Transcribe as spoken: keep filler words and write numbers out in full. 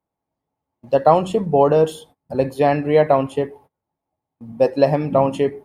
The township borders Alexandria Township, Bethlehem Township.